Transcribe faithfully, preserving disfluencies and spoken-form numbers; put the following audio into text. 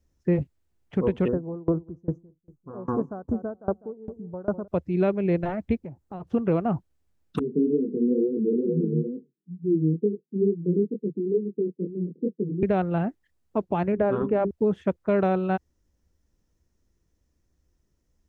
से छोटे ओके। छोटे गोल गोल पीसेस। और हाँ उसके हाँ। साथ ही साथ आपको एक बड़ा सा पतीला में लेना है, ठीक है? आप सुन रहे हो ना? ठीक है, ठीक है, बोलो। जी जी, तो ये बड़े से पतीले में क्या करना है, आपको पानी डालना है। और पानी डाल हाँ। के आपको शक्कर डालना है।